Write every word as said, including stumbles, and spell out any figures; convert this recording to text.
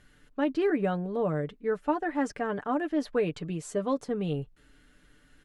My dear young lord, your father has gone out of his way to be civil to me.